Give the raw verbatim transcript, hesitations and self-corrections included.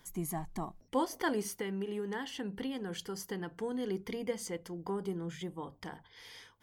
za to. Postali ste milijunašem prije no što ste napunili tridesetu godinu života.